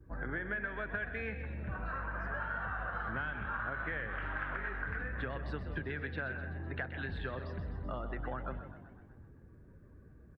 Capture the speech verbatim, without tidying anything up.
Women over thirty? None. Okay. Jobs of today, which are the capitalist jobs, uh, they want a